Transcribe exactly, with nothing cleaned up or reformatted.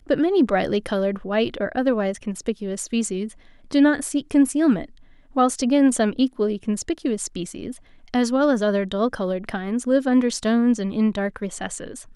but many brightly colored white or otherwise conspicuous species do not seek concealment, whilst again some equally conspicuous species, as well as other dull-colored kinds, live under stones and in dark recesses.